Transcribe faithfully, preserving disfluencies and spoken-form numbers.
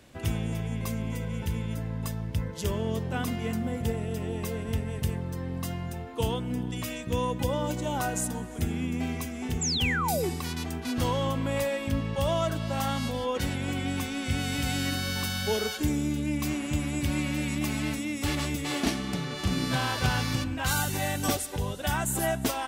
Yo también me iré, contigo voy a sufrir. No me importa morir por ti. Nada ni nadie nos podrá separar.